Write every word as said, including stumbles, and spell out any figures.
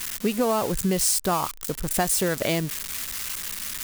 We go out with Miss Stock, the professor of am...